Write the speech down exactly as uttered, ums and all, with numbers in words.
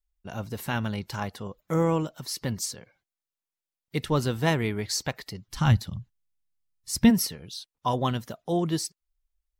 of the family title Earl of Spencer. It was a very respected title. Spencers are one of the oldest